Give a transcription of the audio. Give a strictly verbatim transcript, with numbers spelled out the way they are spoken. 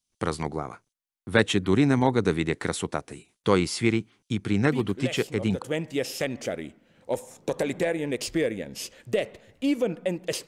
Празноглава. Вече дори не мога да видя красотата й. Той и свири и при него дотича един